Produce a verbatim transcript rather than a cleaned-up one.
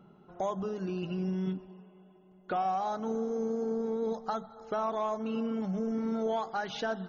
قبلهم كانوا أكثر منهم وأشد